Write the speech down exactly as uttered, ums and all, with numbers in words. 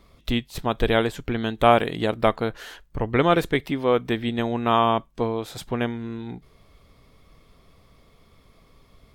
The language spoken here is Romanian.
citiți materiale suplimentare, iar dacă problema respectivă devine una, să spunem,